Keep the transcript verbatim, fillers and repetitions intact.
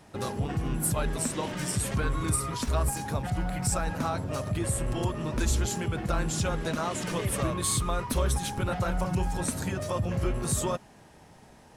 Da unten zweites Loch, dieses Battle ist wie ein Straßenkampf. Du kriegst einen Haken ab, gehst zu Boden und ich wisch mir mit deinem Shirt den Arsch kurz ab. Bin ich mal enttäuscht, ich bin halt einfach nur frustriert. Warum wirkt es so,